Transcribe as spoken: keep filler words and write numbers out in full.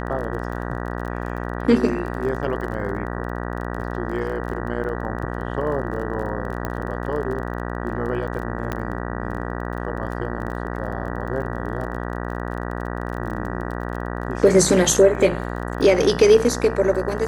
padres. Y, y es a lo que me dedico. Estudié primero con un profesor, luego en el conservatorio, y luego ya terminé mi, mi formación en música moderna, digamos. Y, y pues sí. Es una suerte. Y, y que dices que por lo que cuentas